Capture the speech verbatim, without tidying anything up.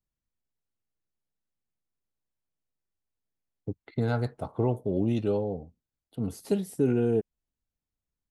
그렇긴 하겠다. 그러고 오히려 좀 스트레스를